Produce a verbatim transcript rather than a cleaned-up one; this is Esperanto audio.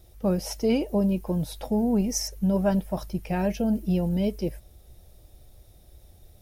Poste oni konstruis novan fortikaĵon iomete for.